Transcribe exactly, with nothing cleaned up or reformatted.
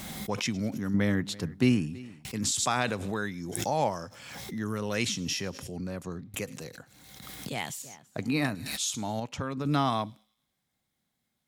what you want your marriage to be, in spite of where you are, your relationship will never get there. Yes. Again, small turn of the knob,